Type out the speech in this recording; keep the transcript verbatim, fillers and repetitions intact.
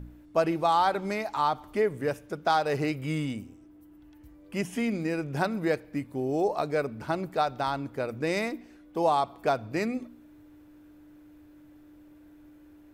परिवार में आपके व्यस्तता रहेगी। किसी निर्धन व्यक्ति को अगर धन का दान कर दें तो आपका दिन